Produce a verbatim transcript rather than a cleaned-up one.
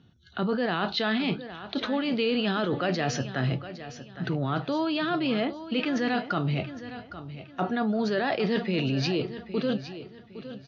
अब अगर आप चाहें तो थोड़ी देर यहाँ रोका जा सकता है। धुआं तो यहाँ भी है लेकिन जरा कम है। अपना मुंह जरा इधर फेर लीजिए, उधर